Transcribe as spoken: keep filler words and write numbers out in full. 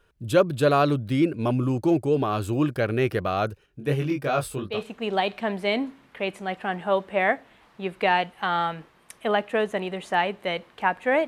जब जलालुद्दीन ममलूकों को माज़ूल करने के बाद दिल्ली का सुल्तान Basically light comes in, creates an electron hole pair. You've got um, electrodes on either side that capture it.